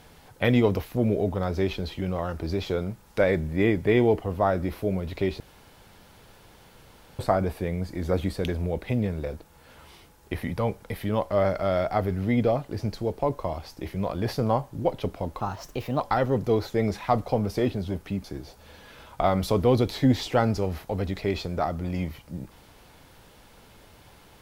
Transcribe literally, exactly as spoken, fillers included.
any of the formal organizations who are in position, they, they, they will provide the formal education. The side of things is, as you said, is more opinion led. If you don't, if you're not an avid reader, listen to a podcast. If you're not a listener, watch a podcast. If you're not either of those things, have conversations with people. Um, so those are two strands of, of education that I believe